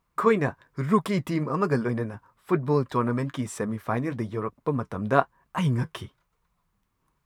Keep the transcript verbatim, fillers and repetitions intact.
ꯑꯩꯈꯣꯏꯅ rookie team ꯑꯃꯒ ꯂꯣꯏꯅꯅ ꯐꯨꯠꯕꯣꯜ ꯇꯣꯔꯅꯥꯃꯦꯟꯠꯀꯤ ꯁꯦꯃꯤ-ꯐꯥꯏꯅꯦꯜꯗ ꯌꯧꯔꯛꯄ ꯃꯇꯝꯗ ꯑꯩ ꯉꯛꯈꯤ ꯫